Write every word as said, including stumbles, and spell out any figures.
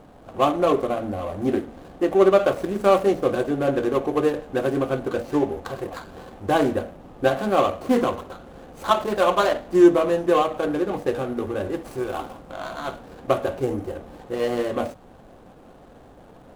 ワンアウトランナーは二塁で、ここでバッター杉沢選手の打順なんだけど、ここで中島監督が勝負をかけた。代打中川圭太を送った。さあ圭太頑張れっていう場面ではあったんだけども、セカンドフライでツーアウト。バッターケンちゃん、えーまあ